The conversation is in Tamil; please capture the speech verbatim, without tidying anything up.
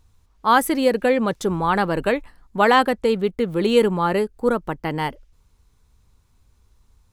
ஆசிரியர்கள் மற்றும் மாணவர்கள் வளாகத்தை விட்டு வெளியேறுமாறு கூறப்பட்டனர்.